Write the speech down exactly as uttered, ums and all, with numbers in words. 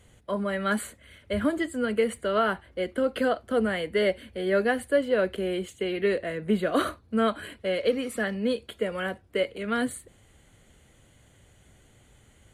思います。え本日のゲストは、え東京都内で、えヨガスタジオを経営している、え美女の、えエリさんに来てもらっています。